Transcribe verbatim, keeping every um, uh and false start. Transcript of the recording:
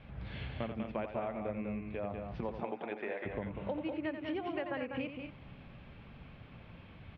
Mit den zwei Tagen dann ja, sind wir aus Hamburg dann jetzt hierher gekommen. Um die Finanzierung der Sanität